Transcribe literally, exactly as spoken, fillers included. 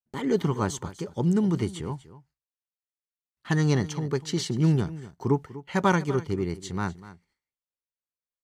딸려 들어갈 수밖에 없는 무대죠. 한영애는 천구백칠십육 년 그룹 해바라기로 데뷔를 했지만